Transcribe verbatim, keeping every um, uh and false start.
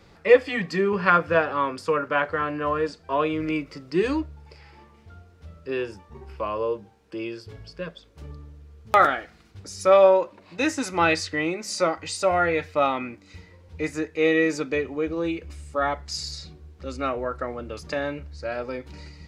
If you do have that um, sort of background noise, all you need to do is follow these steps. Alright, so this is my screen. So, sorry if um, is it, it is a bit wiggly. Fraps does not work on Windows ten, sadly.